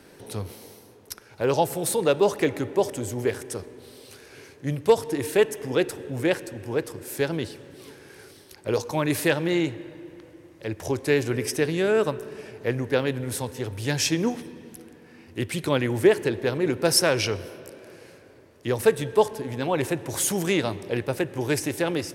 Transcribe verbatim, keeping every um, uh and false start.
Alors enfonçons d'abord quelques portes ouvertes. Une porte est faite pour être ouverte ou pour être fermée. Alors quand elle est fermée, elle protège de l'extérieur, elle nous permet de nous sentir bien chez nous, et puis quand elle est ouverte, elle permet le passage. Et en fait, une porte, évidemment, elle est faite pour s'ouvrir, elle n'est pas faite pour rester fermée.